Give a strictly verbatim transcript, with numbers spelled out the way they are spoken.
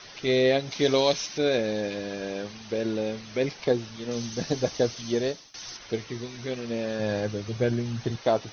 che anche Lost è un bel, un bel casino un bel da capire, perché comunque non è, è bello intricato